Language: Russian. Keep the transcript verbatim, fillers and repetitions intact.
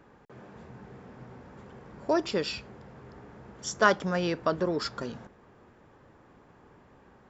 хочешь стать моей подружкой